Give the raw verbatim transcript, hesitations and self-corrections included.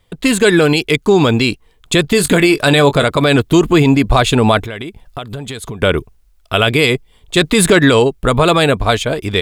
ఛత్తీస్గఢ్లోని ఎక్కువ మంది ఛత్తీస్గఢీ అనే ఒక రకమైన తూర్పు హిందీ భాషను మాట్లాడి, అర్థం చేసుకుంటారు, అలాగే ఛత్తీస్గఢ్లో ప్రబలమైన భాష ఇదే.